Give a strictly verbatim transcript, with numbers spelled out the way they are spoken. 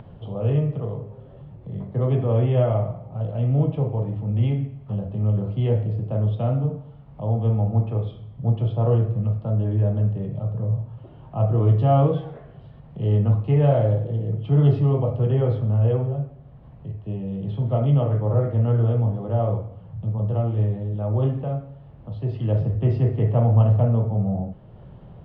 adentro. Eh, creo que todavía hay, hay mucho por difundir en las tecnologías que se están usando. Aún vemos muchos, muchos árboles que no están debidamente apro, aprovechados. Eh, nos queda, eh, yo creo que el silvopastoreo es una deuda, este, es un camino a recorrer que no lo hemos logrado encontrarle la vuelta. No sé si las especies que estamos manejando como